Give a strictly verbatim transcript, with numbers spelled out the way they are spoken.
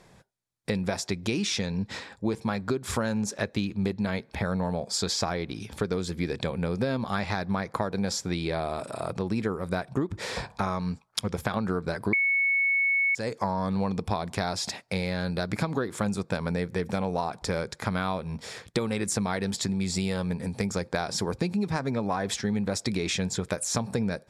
investigation with my good friends at the Midnight Paranormal Society. For those of you that don't know them, I had Mike Cardenas, the uh, uh, the leader of that group, um, or the founder of that group, say on one of the podcasts, and uh, become great friends with them. And they've they've done a lot to, to come out and donated some items to the museum and, and things like that. So we're thinking of having a live stream investigation. So if that's something that